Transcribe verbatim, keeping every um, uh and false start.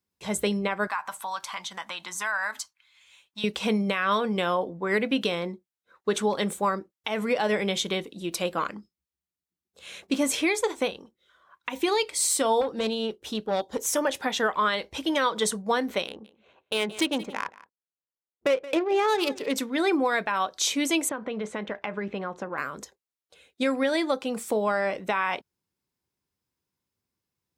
because they never got the full attention that they deserved, you can now know where to begin, which will inform every other initiative you take on. Because here's the thing, I feel like so many people put so much pressure on picking out just one thing and sticking to that. But in reality, it's, it's really more about choosing something to center everything else around. You're really looking for that